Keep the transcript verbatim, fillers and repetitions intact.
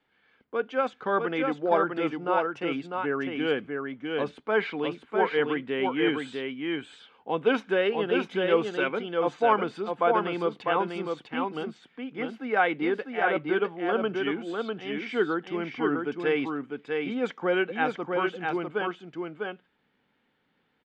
But just carbonated, but just water, carbonated does water does taste not very taste good, very good, especially, especially for everyday for use. Everyday use. On this day, On in, this eighteen oh seven, a pharmacist a by the name of Townsend Speakman gets the idea to add a bit of lemon juice and sugar to improve the taste. He is credited as the person to invent